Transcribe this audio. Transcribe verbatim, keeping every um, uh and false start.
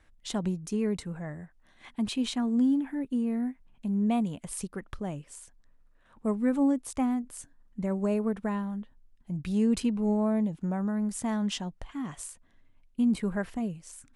shall be dear to her, and she shall lean her ear in many a secret place. Where rivulets dance their wayward round, and beauty born of murmuring sound shall pass into her face.